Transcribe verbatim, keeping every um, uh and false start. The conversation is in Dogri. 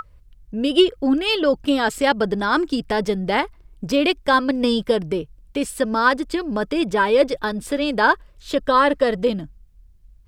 मिगी उ'नें लोकें आसेआ बदनाम कीता जंदा ऐ जेह्ड़े कम्म नेईं करदे ते समाज च मते जायज अनसरें दा शकार करदे न।